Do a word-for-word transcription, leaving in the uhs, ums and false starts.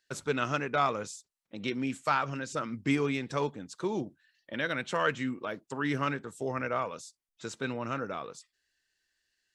spend a hundred dollars and get me five hundred something billion tokens. Cool. And they're going to charge you like three hundred to four hundred dollars to spend one hundred dollars.